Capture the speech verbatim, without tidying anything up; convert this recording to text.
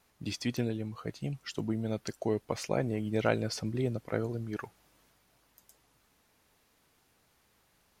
Действительно ли мы хотим, чтобы именно такое послание Генеральная Ассамблея направила миру?